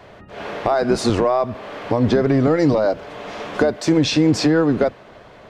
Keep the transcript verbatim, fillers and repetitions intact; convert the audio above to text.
Hi, this is Rob, Longevity Learning Lab. We've got two machines here. We've got